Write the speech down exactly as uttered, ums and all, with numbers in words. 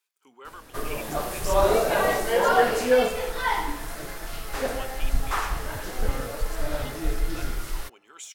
Whoever became the when you're